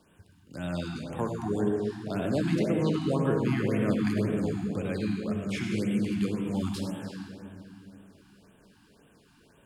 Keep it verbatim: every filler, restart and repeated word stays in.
uh, park board, uh, and that may take a little bit longer, it may or may not, I don't know, but I don't, I'm not sure that I really don't want